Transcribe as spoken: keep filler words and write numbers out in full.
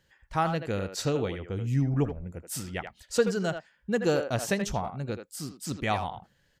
它那个车尾有个 U 弄的那个字样，甚至呢那个呃 Sentra 那个字字标哈，